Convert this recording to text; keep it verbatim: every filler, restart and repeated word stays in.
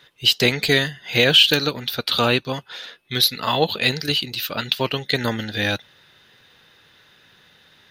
Ich denke, Hersteller und Vertreiber müssen auch endlich in die Verantwortung genommen werden.